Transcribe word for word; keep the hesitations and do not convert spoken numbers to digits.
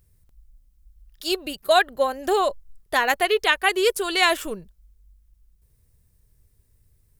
কি বিকট গন্ধ! তাড়াতাড়ি টাকা দিয়ে চলে আসুন।